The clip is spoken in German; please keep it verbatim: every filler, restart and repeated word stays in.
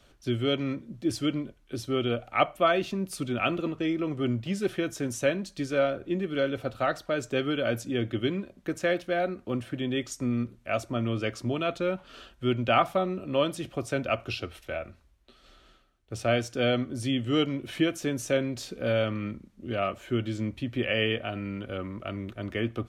Sie würden, es, würden, es würde abweichen zu den anderen Regelungen, würden diese vierzehn Cent, dieser individuelle Vertragspreis, der würde als ihr Gewinn gezählt werden und für die nächsten erstmal nur sechs Monate würden davon neunzig Prozent abgeschöpft werden. Das heißt, ähm, sie würden vierzehn Cent ähm, ja, für diesen P P A an, ähm, an, an Geld be-